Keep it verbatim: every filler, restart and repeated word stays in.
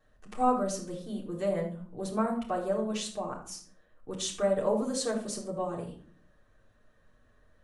The progress of the heat within was marked by yellowish spots, which spread over the surface of the body.